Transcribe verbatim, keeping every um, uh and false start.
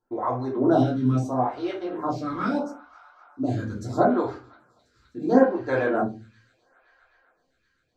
يعوضونها بمصاحيق الحشرات. ما هذا التخلف؟ لا بد لنا